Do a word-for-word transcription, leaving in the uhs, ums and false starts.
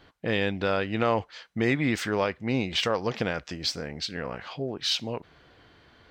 And, uh, you know, maybe if you're like me, you start looking at these things and you're like, holy smoke.